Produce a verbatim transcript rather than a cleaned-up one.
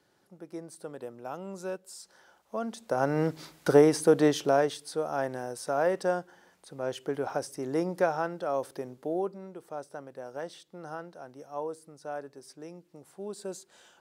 Beginnst du mit dem Langsitz und dann drehst du dich leicht zu einer Seite. Zum Beispiel, du hast die linke Hand auf den Boden, du fasst dann mit der rechten Hand an die Außenseite des linken Fußes